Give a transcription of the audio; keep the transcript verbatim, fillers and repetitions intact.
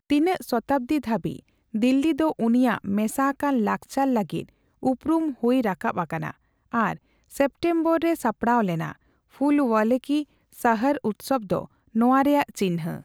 ᱛᱤᱱᱟᱹᱜ ᱥᱚᱛᱟᱵᱫᱤ ᱫᱷᱟᱹᱵᱤᱡ, ᱫᱤᱞᱞᱤ ᱫᱚ ᱩᱱᱤᱭᱟᱜ ᱢᱮᱥᱟ ᱟᱠᱟᱱ ᱞᱟᱠᱪᱟᱨ ᱞᱟᱹᱜᱤᱫ ᱩᱯᱨᱩᱢ ᱦᱩᱭ ᱨᱟᱠᱟᱵ ᱟᱠᱟᱱᱟ ᱟᱨ ᱥᱮᱯᱴᱮᱢᱵᱚᱨ ᱨᱮ ᱥᱟᱯᱲᱟᱣ ᱞᱮᱱᱟ ᱯᱷᱩᱞᱳᱭᱟᱞᱳᱠᱤ ᱥᱟᱦᱚᱨ ᱩᱛᱥᱚᱵᱽ ᱫᱚ ᱱᱚᱣᱟ ᱨᱮᱭᱟᱜ ᱪᱤᱱᱦᱟᱹ ᱾